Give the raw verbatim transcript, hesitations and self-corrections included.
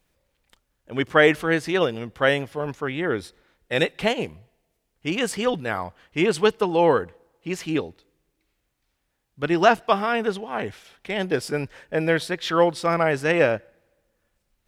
And we prayed for his healing. We've been praying for him for years. And it came. He is healed now. He is with the Lord. He's healed. But he left behind his wife, Candace, and, and their six-year-old son, Isaiah.